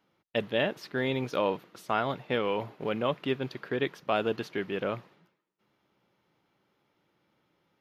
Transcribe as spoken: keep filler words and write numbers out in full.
Advance screenings of "Silent Hill" were not given to critics by the distributor.